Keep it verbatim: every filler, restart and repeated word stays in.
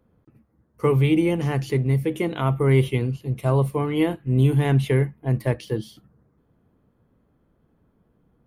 Providian had significant operations in California, New Hampshire, and Texas.